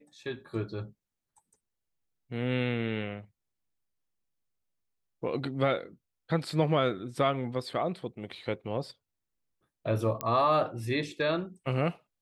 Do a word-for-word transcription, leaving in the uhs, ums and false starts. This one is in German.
Schildkröte. Hm. Kannst du nochmal sagen, was für Antwortmöglichkeiten du hast? Also A, Seestern, Aha.